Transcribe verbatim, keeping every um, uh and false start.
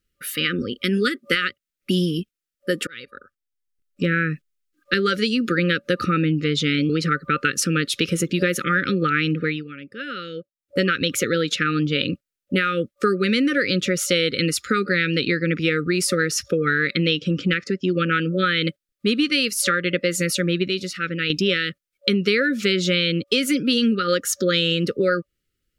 family, and let that be the driver. Yeah. I love that you bring up the common vision. We talk about that so much because if you guys aren't aligned where you want to go, then that makes it really challenging. Now, for women that are interested in this program that you're going to be a resource for, and they can connect with you one-on-one, maybe they've started a business or maybe they just have an idea and their vision isn't being well explained, or